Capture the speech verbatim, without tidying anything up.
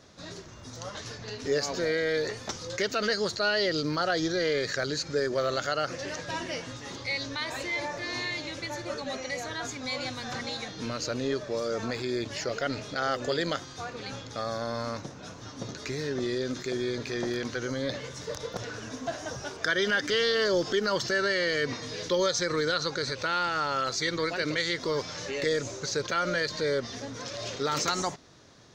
Este, ¿qué tan lejos está el mar ahí de Jalisco, de Guadalajara? El más cerca, yo pienso que como tres horas y media, Manzanillo. Manzanillo, Michoacán. Ah, Colima. Colima. Ah, qué bien, qué bien, qué bien. Pero mire, Karina, ¿qué opina usted de todo ese ruidazo que se está haciendo ahorita en México? Que se están este, lanzando